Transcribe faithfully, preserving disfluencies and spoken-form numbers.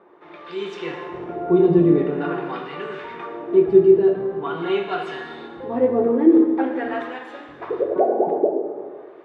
please क्या पहिलोचोटि भेट्दा पनि भन्दैनौ एकचोटि त भन्नै पर्छ भरे भनौँ न नि अनि त लाज लाग्छ